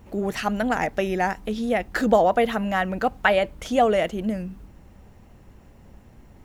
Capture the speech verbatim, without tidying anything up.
กูทำตั้งหลายปีแล้วไอ้เหี้ยคือบอกว่าไปทำงานมึงก็ไปเที่ยวเลยอาทิตย์นึง